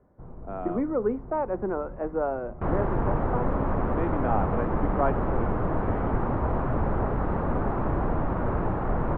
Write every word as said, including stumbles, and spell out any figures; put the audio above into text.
Uh, Did we release that as an uh, as a American test project? Maybe not, but I think we tried to put it in.